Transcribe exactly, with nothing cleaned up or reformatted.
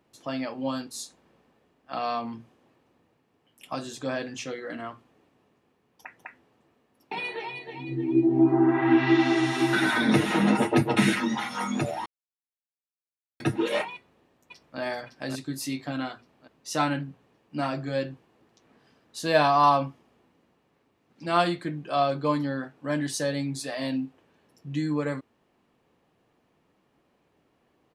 playing at once. Um, I'll just go ahead and show you right now. There, as you could see, kind of sounded not good. So yeah, um, now you could uh, go in your render settings and do whatever